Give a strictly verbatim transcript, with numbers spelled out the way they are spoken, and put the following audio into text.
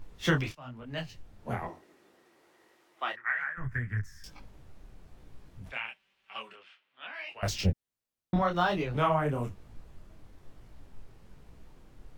Sure be fun, wouldn't it? Well, but I, I don't think it's that out of All right. question. More than I do. No, I don't.